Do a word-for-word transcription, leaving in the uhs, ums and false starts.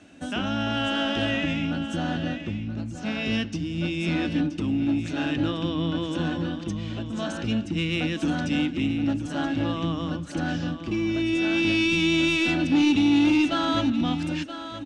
Fährt her in dunkler Nacht, was kommt her durch die Winternacht? Kommt mit Übermacht.